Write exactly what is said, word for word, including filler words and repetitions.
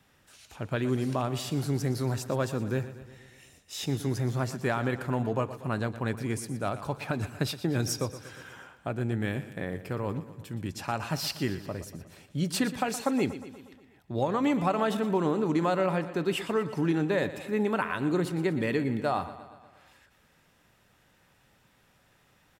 팔팔이구님 마음이 싱숭생숭하시다고 하셨는데 싱숭생숭하실 때 아메리카노 모바일 쿠폰 한 장 보내드리겠습니다. 커피 한 잔 하시면서 아드님의 결혼 준비 잘 하시길 바라겠습니다. 이칠팔삼님 원어민 발음하시는 분은 우리말을 할 때도 혀를 굴리는데 테디님은 안 그러시는 게 매력입니다.